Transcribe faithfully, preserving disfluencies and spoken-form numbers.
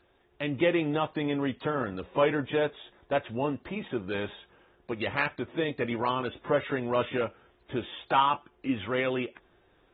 and getting nothing in return. The fighter jets, that's one piece of this, but you have to think that Iran is pressuring Russia to stop Israeli